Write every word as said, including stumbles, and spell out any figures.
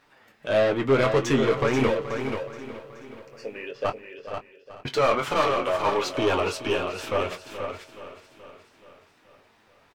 Eh, vi börjar på tio poäng då. Som blir det så. Utöver förhållande har vår spelare spelare för... för